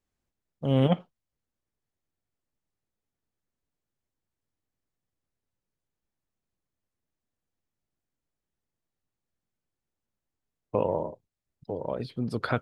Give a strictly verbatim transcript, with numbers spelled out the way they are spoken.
Mhm. Boah, boah, ich bin so kacke